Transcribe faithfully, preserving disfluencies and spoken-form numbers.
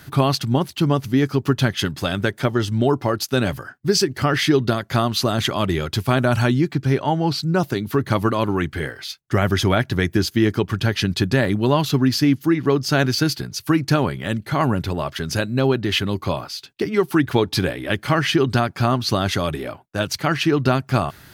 cost month-to-month vehicle protection plan that covers more parts than ever. Visit carshield.com slash audio to find out how you could pay almost nothing for covered auto repairs. Drivers who activate this vehicle protection today will also receive free roadside assistance, free towing, and car rental options at no additional cost. Get your free quote today at carshield.com slash audio. That's carshield dot com.